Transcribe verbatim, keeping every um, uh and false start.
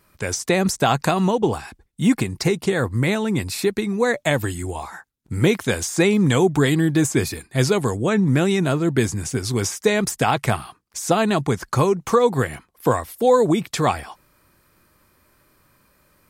The Stamps dot com mobile app. You can take care of mailing and shipping wherever you are. Make the same no-brainer decision as over one million other businesses with Stamps dot com. Sign up with code PROGRAM for a four-week trial.